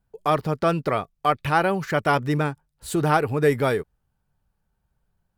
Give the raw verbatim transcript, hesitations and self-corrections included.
अर्थतन्त्र अठारौँ शताब्दीमा सुधार हुँदै गयो।